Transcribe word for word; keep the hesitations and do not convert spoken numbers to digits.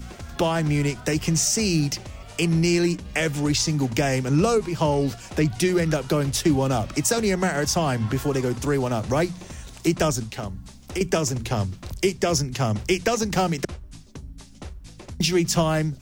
Bayern Munich, they concede in nearly every single game. And lo and behold, they do end up going two one up. It's only a matter of time before they go three one up, right? It doesn't come. It doesn't come. It doesn't come. It doesn't come. It doesn't. Injury time,